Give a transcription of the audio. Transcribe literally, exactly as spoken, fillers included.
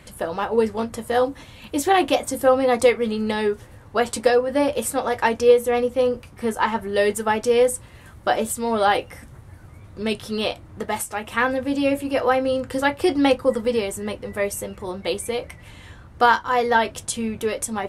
to film. I always want to film. It's when I get to filming I don't really know where to go with it. It's not like ideas or anything, because I have loads of ideas, but it's more like making it the best I can, the video, if you get what I mean, because I could make all the videos and make them very simple and basic, but I like to do it to my